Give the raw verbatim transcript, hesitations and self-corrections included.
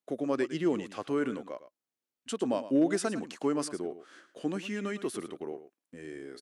ここまで医療に例えるのか、ちょっとまあ大げさにも聞こえますけど、この比喩の意図するところ、えー、